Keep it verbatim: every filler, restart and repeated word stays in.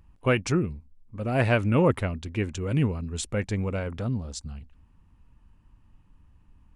Quite true, but I have no account to give to anyone respecting what I have done last night.